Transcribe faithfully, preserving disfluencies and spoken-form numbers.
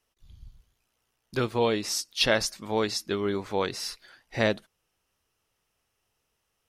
The voice, chest voice, the real voice, head